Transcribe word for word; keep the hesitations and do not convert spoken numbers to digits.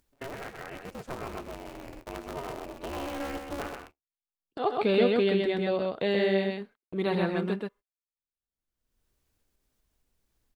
Ok, ok, entiendo. Eh, mira, realmente